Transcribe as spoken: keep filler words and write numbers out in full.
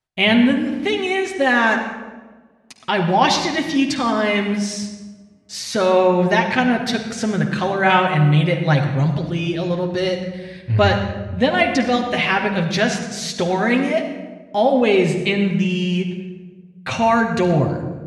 And the thing is that I washed it a few times, so that kind of took some of the color out and made it like rumply a little bit. Mm-hmm. But then I developed the habit of just storing it always in the car door.